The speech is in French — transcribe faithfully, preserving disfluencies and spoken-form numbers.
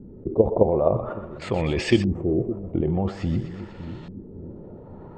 Le Korkorla sont les Sélufos, les Mossis,